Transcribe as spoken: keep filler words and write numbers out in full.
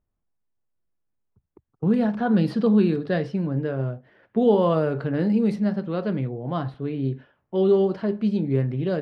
不会呀，他每次都会有在新闻的。不过可能因为现在他主要在美国嘛，所以欧洲它毕竟远离了